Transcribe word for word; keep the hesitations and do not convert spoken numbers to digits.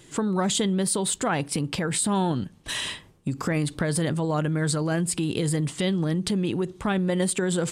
from Russian missile strikes in Kherson. Ukraine's President Volodymyr Zelensky is in Finland to meet with prime ministers of